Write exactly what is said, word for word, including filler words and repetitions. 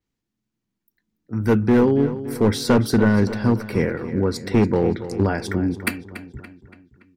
The bill for subsidized health care was tabled last week.